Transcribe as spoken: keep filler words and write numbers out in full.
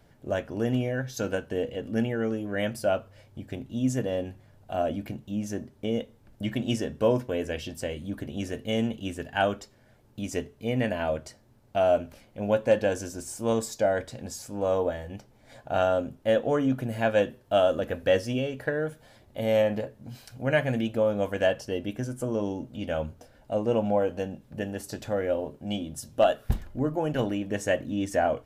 like linear so that the, it linearly ramps up. You can ease it in. Uh, you can ease it in. You can ease it both ways, I should say. You can ease it in, ease it out, ease it in and out. Um, and what that does is a slow start and a slow end. Um, and, or you can have it uh, like a Bezier curve. And we're not going to be going over that today because it's a little, you know, a little more than, than this tutorial needs. But we're going to leave this at ease out.